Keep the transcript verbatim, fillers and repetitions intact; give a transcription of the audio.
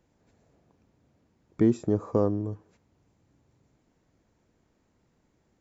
песня ханна